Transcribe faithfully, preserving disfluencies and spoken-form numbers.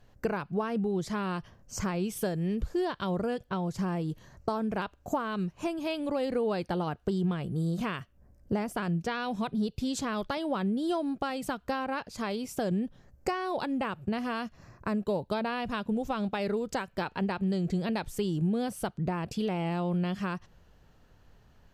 กราบไหว้บูชาใช้เสริญเพื่อเอาฤกษ์เอาชัยต้อนรับความเฮ่งเฮ่งรวยๆตลอดปีใหม่นี้ค่ะและศาลเจ้าฮอตฮิตที่ชาวไต้หวันนิยมไปสักการะใช้เสริญเก้าอันดับนะคะอันโกะก็ได้พาคุณผู้ฟังไปรู้จักกับอันดับหนึ่งถึงอันดับสี่เมื่อสัปดาห์ที่แล้วนะคะ